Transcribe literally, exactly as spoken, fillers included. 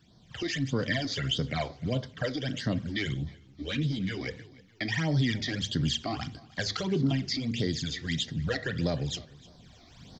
pushing for answers about what President Trump knew, when he knew it, and how he intends to respond. As COVID nineteen cases reached record levels